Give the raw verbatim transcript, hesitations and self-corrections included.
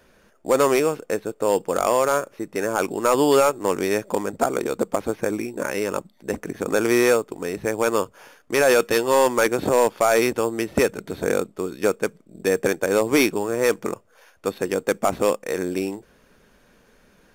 Bueno amigos, eso es todo por ahora. Si tienes alguna duda, no olvides comentarlo. Yo te paso ese link ahí en la descripción del video. Tú me dices, bueno, mira, yo tengo Microsoft Office dos mil siete, entonces yo, tú, yo te de treinta y dos bits, un ejemplo. Entonces yo te paso el link